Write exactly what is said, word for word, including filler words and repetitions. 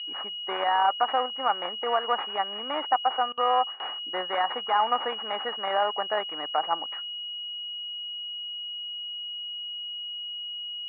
y si te ha pasado últimamente o algo así. A mí me está pasando desde hace ya unos seis meses, me he dado cuenta de que me pasa mucho.